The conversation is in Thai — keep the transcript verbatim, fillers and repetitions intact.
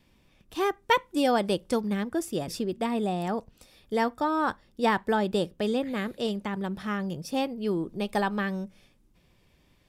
แค่แป๊บเดียวอ่ะเด็กจมน้ำก็เสียชีวิตได้แล้วแล้วก็อย่าปล่อยเด็กไปเล่นน้ำเองตามลำพังอย่างเช่นอยู่ในกระมัง